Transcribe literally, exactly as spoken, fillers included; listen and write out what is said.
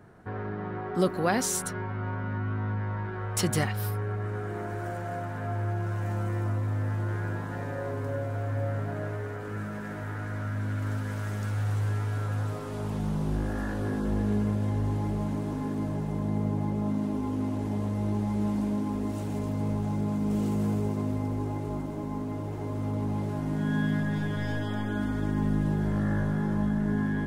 Look west to death.